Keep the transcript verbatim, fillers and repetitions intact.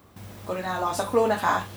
กรุณารอสักครู่นะคะ